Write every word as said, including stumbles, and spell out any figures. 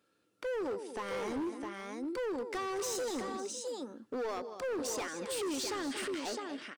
不烦，不高兴，我不想去上海。